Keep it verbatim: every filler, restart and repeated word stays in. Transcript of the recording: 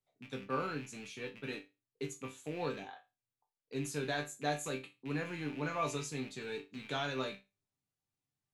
the birds and shit, but it it's before that. And so that's that's like whenever you're whenever I was listening to it, you gotta like